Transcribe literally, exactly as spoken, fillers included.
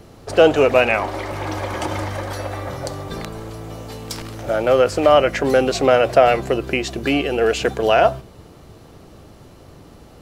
It's done to it by now. I know that's not a tremendous amount of time for the piece to be in the reciprolap.